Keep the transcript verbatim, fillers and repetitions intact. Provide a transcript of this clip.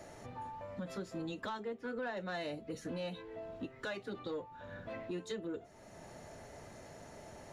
まあ、そうですね、にかげつぐらい前ですね、一回ちょっと YouTube